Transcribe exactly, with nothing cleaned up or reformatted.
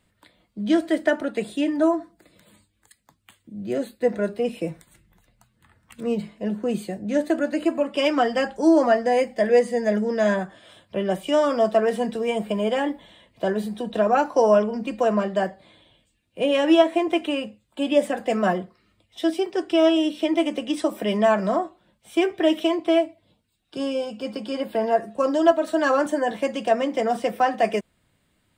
Dios te está protegiendo. Dios te protege. Mira, el juicio. Dios te protege porque hay maldad. Hubo maldad, ¿eh? Tal vez en alguna relación o tal vez en tu vida en general. Tal vez en tu trabajo o algún tipo de maldad. Eh, había gente que quería hacerte mal. Yo siento que hay gente que te quiso frenar, ¿no? Siempre hay gente que, que te quiere frenar. Cuando una persona avanza energéticamente no hace falta que